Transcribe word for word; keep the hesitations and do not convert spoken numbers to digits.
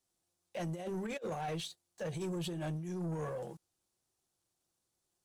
and then realized that he was in a new world.